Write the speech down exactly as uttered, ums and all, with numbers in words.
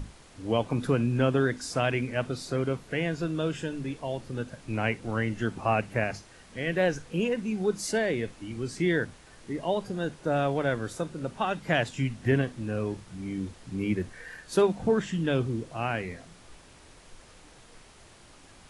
Welcome to another exciting episode of Fans in Motion, the Ultimate Night Ranger podcast. And as Andy would say if he was here, the ultimate, uh, whatever, something, the podcast you didn't know you needed. So, of course, you know who I am.